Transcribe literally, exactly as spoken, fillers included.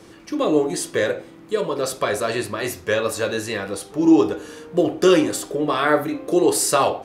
de uma longa espera. E é uma das paisagens mais belas já desenhadas por Oda. Montanhas com uma árvore colossal.